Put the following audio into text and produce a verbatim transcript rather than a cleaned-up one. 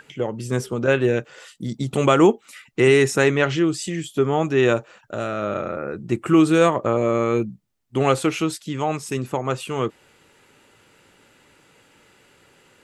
leur business model, heu, il il tombe à l'eau et ça a émergé aussi justement des, heu heu, des closers, heu, dont la seule chose qu'ils vendent, c'est une formation, heu